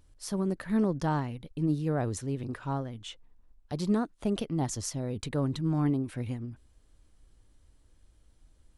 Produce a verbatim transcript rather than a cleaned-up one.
So when the colonel died in the year I was leaving college, I did not think it necessary to go into mourning for him.